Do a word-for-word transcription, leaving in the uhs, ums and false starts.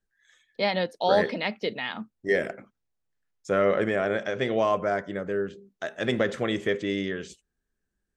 Yeah, no, it's all right? connected now. Yeah. So, I mean, I, I think a while back, you know, there's, I think by twenty fifty, there's